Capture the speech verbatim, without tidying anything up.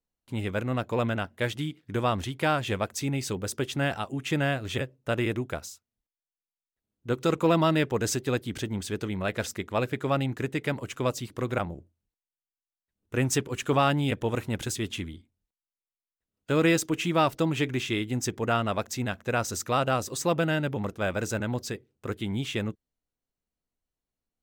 Knihy Vernona Colemana Každý, kdo vám říká, že vakcíny jsou bezpečné a účinné, lže, tady je důkaz. Doktor Coleman je po desetiletí předním světovým lékařsky kvalifikovaným kritikem očkovacích programů. Princip očkování je povrchně přesvědčivý. Teorie spočívá v tom, že když je jedinci podána vakcína, která se skládá z oslabené nebo mrtvé verze nemoci, proti níž je nutné